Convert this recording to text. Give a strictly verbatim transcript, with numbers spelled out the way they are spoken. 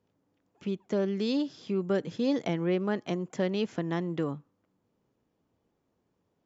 Peter Lee Hubert Hill and Raymond Anthony Fernando